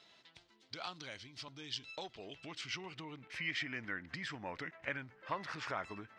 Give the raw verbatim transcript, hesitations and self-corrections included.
De aandrijving van deze Opel wordt verzorgd door een viercilinder dieselmotor en een handgeschakelde